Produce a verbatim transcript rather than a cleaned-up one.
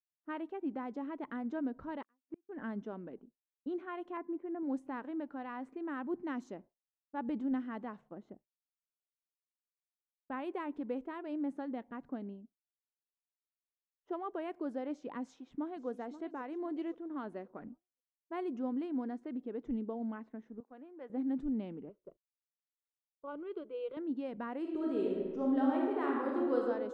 حرکتی در جهت انجام کار اصلیتون انجام بدید. این حرکت میتونه مستقیم به کار اصلی مربوط نشه و بدون هدف باشه. برای درک بهتر به این مثال دقت کنید. شما باید گزارشی از شش ماه گذشته برای مدیرتون حاضر کنید. ولی جمله مناسبی که بتونید با اون متن شروع کنین به ذهنتون نمیرسه. قانون دو دقیقه میگه برای دو دقیقه جمله‌هایی که در مورد گزارش